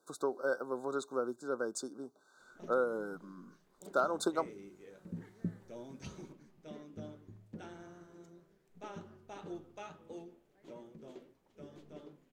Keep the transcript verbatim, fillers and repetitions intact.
forstå, at, hvorfor det skulle være vigtigt at være i tv. Øh, der er nogle ting om...